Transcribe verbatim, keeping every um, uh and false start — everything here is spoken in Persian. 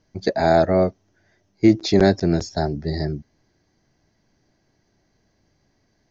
که اعراب هیچی نتونستن بهم